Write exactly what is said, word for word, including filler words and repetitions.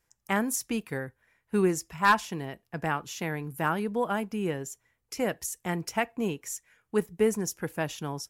and speaker who is passionate about sharing valuable ideas, tips, and techniques with business professionals